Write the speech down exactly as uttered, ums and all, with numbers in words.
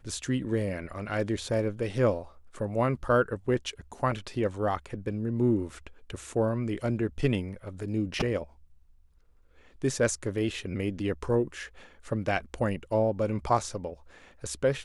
The street ran on either side of the hill, from one part of which a quantity of rock had been removed to form the underpinning of the new jail. This excavation made the approach from that point all but impossible, especially